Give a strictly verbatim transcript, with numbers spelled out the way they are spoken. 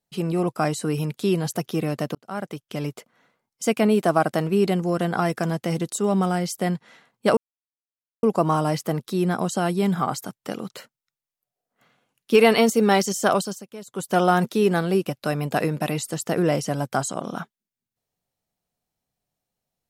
julkaisuihin Kiinasta kirjoitetut artikkelit sekä niitä varten viiden vuoden aikana tehdyt suomalaisten ja ulkomaalaisten Kiina-osaajien haastattelut. Kirjan ensimmäisessä osassa keskustellaan Kiinan liiketoimintaympäristöstä yleisellä tasolla.